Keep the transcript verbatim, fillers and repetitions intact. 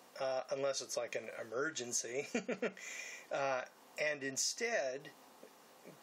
uh, unless it's like an emergency. uh, and instead